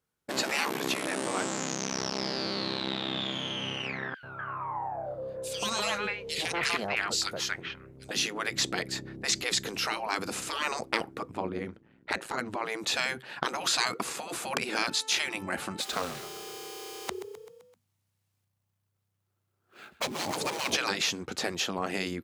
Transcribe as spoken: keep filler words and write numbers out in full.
to the amplitude envelope. Finally, you can cut the output section. As you would expect, this gives control over the final output volume, headphone volume two, and also a four hundred forty hertz tuning reference tone. But more of the modulation potential, I hear you